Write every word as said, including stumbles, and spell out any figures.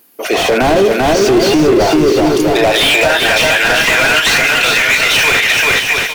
profesional se sigue la Liga Nacional de Baloncesto de Venezuela.